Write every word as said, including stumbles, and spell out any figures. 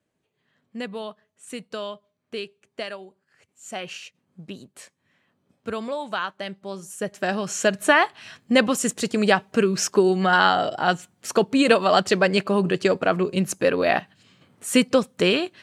Nebo si to ty, kterou chceš být? Promlouvá tempo ze tvého srdce, nebo jsi předtím udělala průzkum a, a skopírovala třeba někoho, kdo tě opravdu inspiruje? Jsi to ty,